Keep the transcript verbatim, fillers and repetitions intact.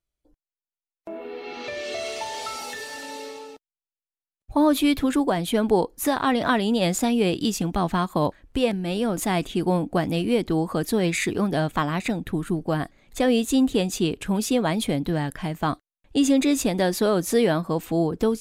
皇后区图书馆宣布，自二零二零年三月疫情爆发后，便没有再提供馆内阅读和作业使用的法拉盛图书馆，将于今天起重新完全对外开放。疫情之前的所有资源和服务都